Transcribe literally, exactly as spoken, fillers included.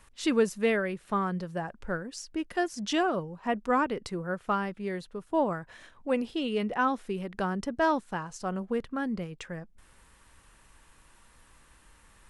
She was very fond of that purse because Joe had brought it to her five years before, when he and Alfie had gone to Belfast on a Whit Monday trip.